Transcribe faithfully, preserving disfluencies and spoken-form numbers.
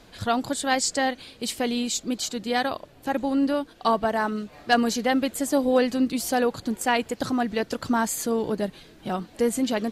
Krankenschwester ist vielleicht mit Studieren verbunden, aber ähm, wenn man uns in dem bisschen so holt und uns so lockt und sagt, doch einmal Blutdruck messen oder ja, das entscheidet